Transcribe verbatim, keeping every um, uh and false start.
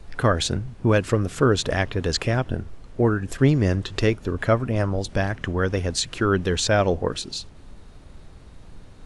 Carson, who had from the first acted as captain, ordered three men to take the recovered animals back to where they had secured their saddle horses.